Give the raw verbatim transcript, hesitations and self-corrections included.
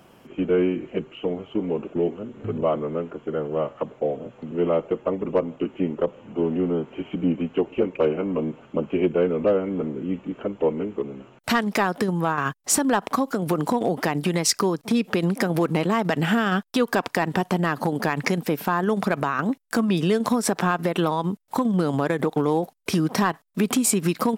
ที่ได้เห็ดทรงสู้หมดโลกนั้นเป็นวันนั้นก็แสดงว่าขับออกเวลาจะตั้งเป็นวันตัวจริงกับโดยอยู่ในทฤษฎีที่จกเขียนไปนั้นมันมันจะเห็นได้หรือได้นั้นมันอีกขั้นตอนนึงก่อนนะท่านกล่าวเติมว่าสำหรับข้อกังวลขององค์การยูเนสโกที่เป็นกังวลในหลายปัญหาเกี่ยวกับการพัฒนาโครงการขึ้นไฟฟ้าลงพระบางก็มีเรื่องของสภาพแวดล้อมของเมืองมรดกโลกทิวทัศน์วิถีชีวิตของ